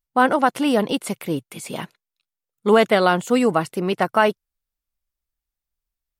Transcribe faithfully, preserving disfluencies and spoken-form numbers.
vaan ovat liian itsekriittisiä. Luetellaan sujuvasti, mitä kaikki